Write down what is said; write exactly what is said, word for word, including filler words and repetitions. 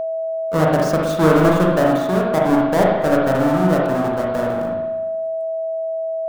la percepció d'una subvenció per l'import que determini la convocatòria.